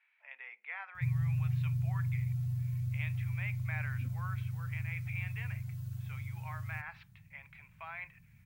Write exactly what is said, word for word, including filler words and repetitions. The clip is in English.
and a gathering room with some board games. And to make matters worse, we're in a pandemic, so you are masked and confined